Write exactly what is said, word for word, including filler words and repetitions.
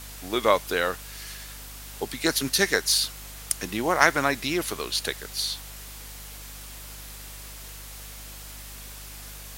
live out there, hope you get some tickets. And you know what? I have an idea for those tickets.